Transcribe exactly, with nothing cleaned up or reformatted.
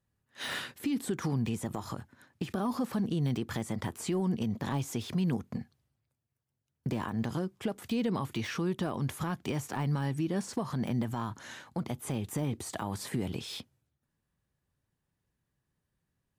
Viel zu tun diese Woche. Ich brauche von Ihnen die Präsentation in dreißig Minuten. Der andere klopft jedem auf die Schulter und fragt erst einmal, wie das Wochenende war, und erzählt selbst ausführlich.